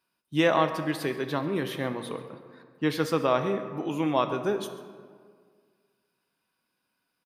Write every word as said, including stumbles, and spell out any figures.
Y artı bir sayıda canlı yaşayamaz orada. Yaşasa dahi bu uzun vadede